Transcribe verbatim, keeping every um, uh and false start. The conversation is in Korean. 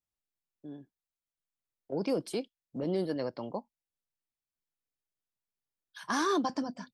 음. 어디였지? 몇 년 전에 갔던 거? 아, 맞다, 맞다.